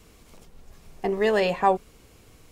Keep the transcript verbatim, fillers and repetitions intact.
and really how